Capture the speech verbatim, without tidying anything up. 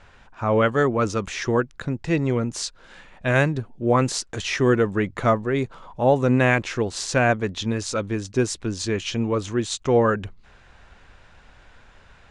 however, was of short continuance, and, once assured of recovery, all the natural savageness of his disposition was restored.